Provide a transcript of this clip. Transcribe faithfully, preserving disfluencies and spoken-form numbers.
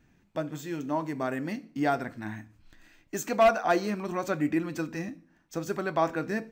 पंचकोशीय योजनाओं के बारे में याद रखना है। इसके बाद आइए हम लोग थोड़ा सा डिटेल में चलते हैं। सबसे पहले बात करते हैं